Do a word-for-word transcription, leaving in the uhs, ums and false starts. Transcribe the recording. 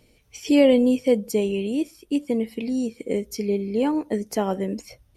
Tirni tazzayrit i tneflit d tlelli d teɣdemt.